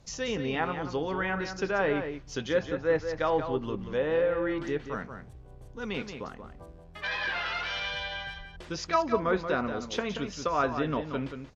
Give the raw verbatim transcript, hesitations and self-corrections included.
Seeing the animals all around us today suggests that their skulls would look very different. Let me explain. The skulls of most animals change with size in often